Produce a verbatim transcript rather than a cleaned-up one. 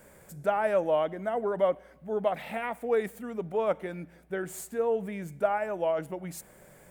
dialogue, and now we're about we're about halfway through the book, and there's still these dialogues, but we